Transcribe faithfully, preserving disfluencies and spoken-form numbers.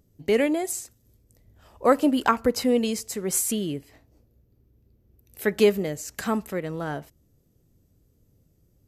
bitterness, or it can be opportunities to receive forgiveness, comfort, and love.